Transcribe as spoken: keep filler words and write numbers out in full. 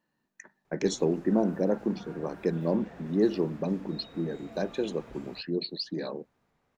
Aquesta última encara conserva aquest nom i és on van construir habitatges de promoció social.